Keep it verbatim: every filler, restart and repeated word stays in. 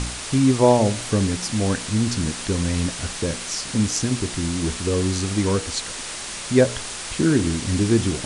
He evolved from its more intimate domain effects in sympathy with those of the orchestra, yet purely individual.